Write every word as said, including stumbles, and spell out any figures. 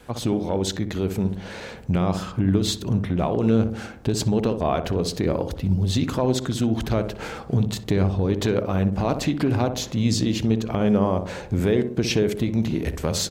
Ach so rausgegriffen nach Lust und Laune des Moderators, der auch die Musik rausgesucht hat und der heute ein paar Titel hat, die sich mit einer Welt beschäftigen, die etwas